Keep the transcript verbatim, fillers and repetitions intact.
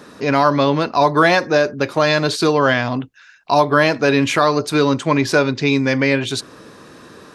in our moment. I'll grant that the Klan is still around. I'll grant that in Charlottesville in twenty seventeen, they managed to